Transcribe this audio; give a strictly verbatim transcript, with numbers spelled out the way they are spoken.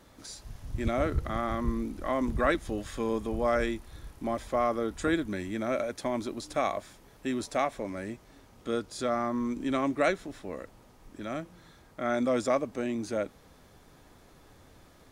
You know, um, I'm grateful for the way my father treated me. You know, at times it was tough. He was tough on me, but, um, you know, I'm grateful for it, you know. And those other beings that